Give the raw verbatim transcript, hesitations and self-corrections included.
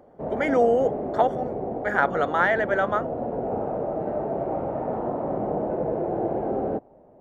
กูไม่รู้เขาคงไปหาผลไม้อะไรไปแล้วมั้ง